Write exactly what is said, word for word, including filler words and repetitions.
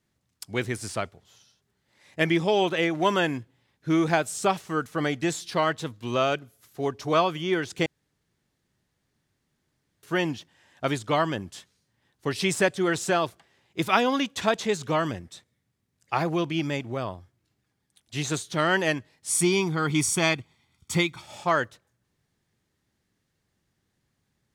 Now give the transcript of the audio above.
with his disciples. And behold, a woman who had suffered from a discharge of blood for twelve years came to the fringe of his garment. For she said to herself, if I only touch his garment, I will be made well. Jesus turned and seeing her, he said, take heart,